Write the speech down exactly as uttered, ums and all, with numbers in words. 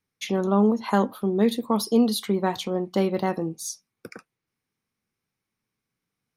along with help from motocross industry veteran David Evans.